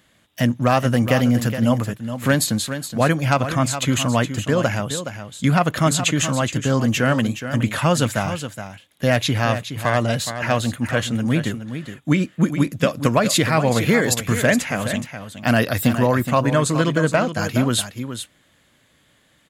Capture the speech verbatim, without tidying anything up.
And rather than getting into the nub of it, for instance, why don't we have a constitutional right to build a house? You have a constitutional right to build in Germany, and because of that, they actually have far less housing compression than we do. We, we, we the, the rights you have over here is to prevent housing, and I, I think Rory probably knows a little bit about that. He was